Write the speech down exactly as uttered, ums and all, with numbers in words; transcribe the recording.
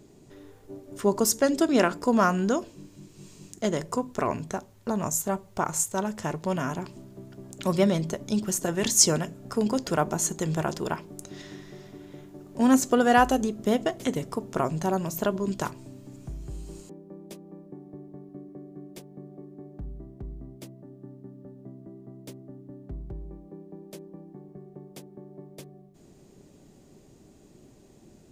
Fuoco spento, mi raccomando, ed ecco pronta la nostra pasta alla carbonara, ovviamente in questa versione con cottura a bassa temperatura. Una spolverata di pepe ed ecco pronta la nostra bontà.